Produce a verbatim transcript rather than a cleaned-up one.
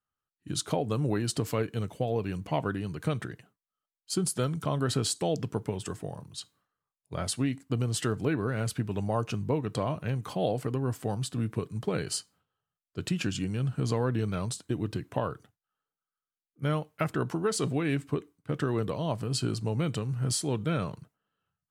He has called them ways to fight inequality and poverty in the country. Since then, Congress has stalled the proposed reforms. Last week, the Minister of Labor asked people to march in Bogota and call for the reforms to be put in place. The teachers' union has already announced it would take part. Now, after a progressive wave put Petro into office, his momentum has slowed down.